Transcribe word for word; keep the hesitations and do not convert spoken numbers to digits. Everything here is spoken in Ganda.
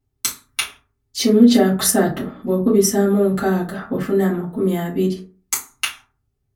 Kimu kya kusatu bw'okubisa mu nkaaga ofuna amakumi abiri.